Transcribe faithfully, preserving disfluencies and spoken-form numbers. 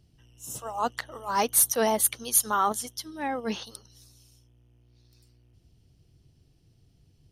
Frog writes to ask Miss Mousie to marry him.